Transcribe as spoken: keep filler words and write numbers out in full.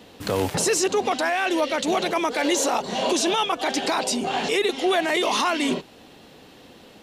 Sisi tuko tayari wakati wote kama kanisa kusimama katikati ili kuwe na hiyo hali